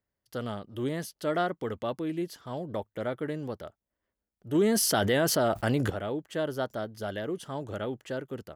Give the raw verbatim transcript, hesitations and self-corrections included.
आसतना दुयेंस चडार पडपापयलींच हांव डॉक्टराकडेन वतां. दुयेंस सादें आसा आनी घरा उपचार जातात जाल्यारूच हांव घरा उपचार करतां